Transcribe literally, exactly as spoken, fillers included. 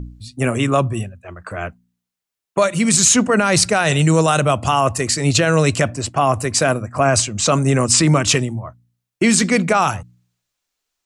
You know, he loved being a Democrat. But he was a super nice guy, and he knew a lot about politics, and he generally kept his politics out of the classroom, something you don't see much anymore. He was a good guy.